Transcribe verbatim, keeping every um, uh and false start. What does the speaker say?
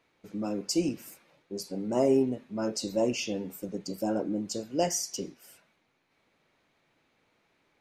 Motif was the main motivation for the development of less teeth.